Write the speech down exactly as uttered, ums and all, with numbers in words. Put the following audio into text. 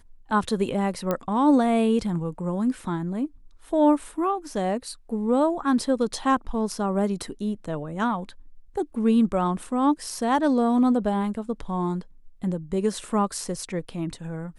After the eggs were all laid and were growing finely, for frogs' eggs grow until the tadpoles are ready to eat their way out, the green-brown frog sat alone on the bank of the pond, and the biggest frog's sister came to her.